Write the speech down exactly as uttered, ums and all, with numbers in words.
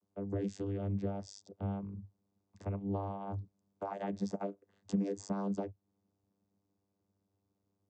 a racially unjust um, kind of law. I, I just, I, to me, it sounds like